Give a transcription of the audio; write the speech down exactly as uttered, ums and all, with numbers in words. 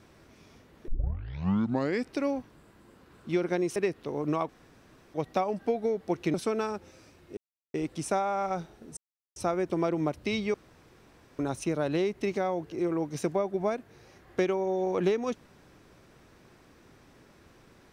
Maestro y organizar esto. Nos ha costado un poco porque una persona eh, quizás sabe tomar un martillo, una sierra eléctrica o, que, o lo que se pueda ocupar, pero le hemos